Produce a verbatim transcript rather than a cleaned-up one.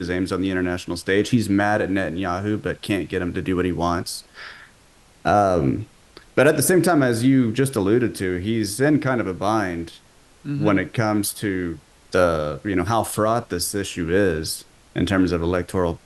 his aims on the international stage. He's mad at Netanyahu, but can't get him to do what he wants. Um, but at the same time, as you just alluded to, he's in kind of a bind mm-hmm. when it comes to the, you know, how fraught this issue is in terms of electoral